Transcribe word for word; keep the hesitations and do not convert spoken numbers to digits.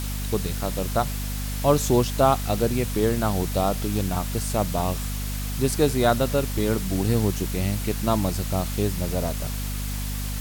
کو دیکھا کرتا اور سوچتا اگر یہ پیڑ نہ ہوتا تو یہ ناقص سا باغ جس کے زیادہ تر پیڑ بوڑھے ہو چکے ہیں کتنا مضحکہ خیز نظر آتا۔